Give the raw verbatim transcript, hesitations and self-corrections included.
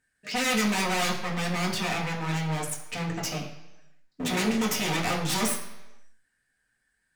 period in my life where my mantra every morning was drink the tea. Drink the tea. Like, I'm just